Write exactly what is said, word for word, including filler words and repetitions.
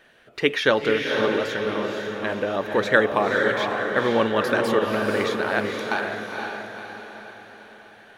Take Shelter, a little lesser known, and uh, of course Harry Potter, which everyone wants that sort of nomination. I, I,